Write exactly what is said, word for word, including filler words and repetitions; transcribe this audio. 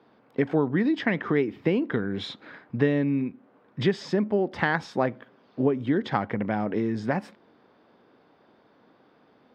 if we're really trying to create thinkers, then just simple tasks like what you're talking about is that's